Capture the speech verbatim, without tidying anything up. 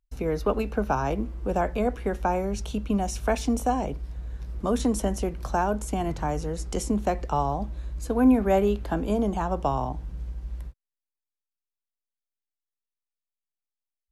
atmosphere is what we provide, with our air purifiers keeping us fresh inside. Motion-sensored cloud sanitizers disinfect all, so when you're ready, come in and have a ball.